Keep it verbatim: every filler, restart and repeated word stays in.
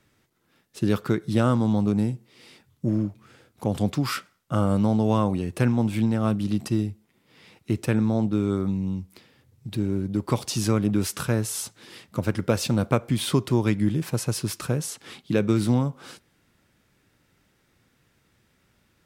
C'est-à-dire qu'il y a un moment donné où, quand on touche à un endroit où il y a tellement de vulnérabilité et tellement de, de, de cortisol et de stress, qu'en fait le patient n'a pas pu s'auto-réguler face à ce stress, il a besoin